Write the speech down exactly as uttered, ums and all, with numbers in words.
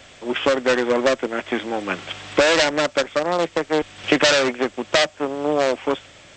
ușor de rezolvat în acest moment. Părerea mea personală este că cei care au executat nu au fost